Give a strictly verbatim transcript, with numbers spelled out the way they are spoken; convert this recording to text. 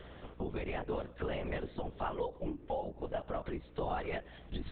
O vereador Clemerson falou um pouco da própria história de